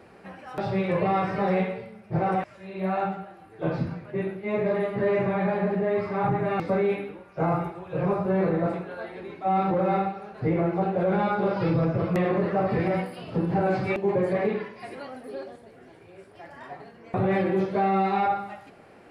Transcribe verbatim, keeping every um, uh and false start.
श्री उपासमहे धर्मश्रेय लक्ष्मी दिव्येन्द्रे मनहृदय स्थापिताश्वरी साहित्य धर्मस्त्रयदीपा गोरा श्रीमन्मन्त्रनाथ श्रीमन्त्रमेव उत्तप्रिय सुधरश्री कुबेरी अपने विदुष्टा